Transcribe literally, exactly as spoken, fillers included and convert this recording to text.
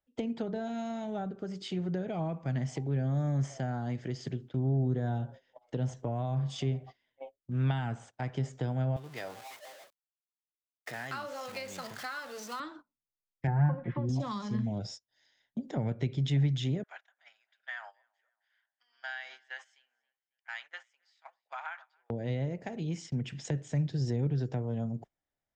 Tem todo o lado positivo da Europa, né? Segurança, infraestrutura, transporte, mas a questão é o aluguel. Ah, os Caríssimo, aluguéis são amiga. caros lá? Como que funciona? Caríssimos. Então, vou ter que dividir apartamento, né? Óbvio. Mas, assim, ainda assim, só um quarto é caríssimo. Tipo, setecentos euros eu tava olhando.